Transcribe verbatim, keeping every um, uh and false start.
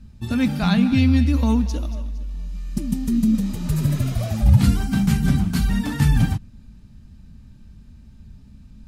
तमे काईकि एमिति होउछ